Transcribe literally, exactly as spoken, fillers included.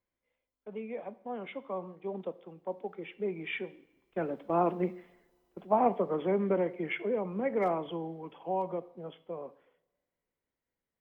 Pedig hát nagyon sokan gyóntattunk papok, és mégis kellett várni. Tehát vártak az emberek, és olyan megrázó volt hallgatni azt a